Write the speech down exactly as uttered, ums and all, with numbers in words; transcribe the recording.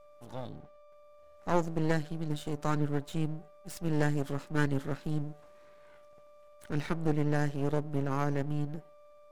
أعوذ بالله من الشيطان الرجيم. بسم الله الرحمن الرحيم. الحمد لله رب العالمين.